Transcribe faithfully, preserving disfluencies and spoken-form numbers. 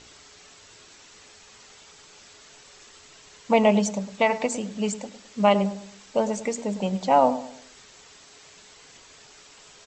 Bueno, listo, claro que sí, listo, vale. Entonces que estés bien, chao.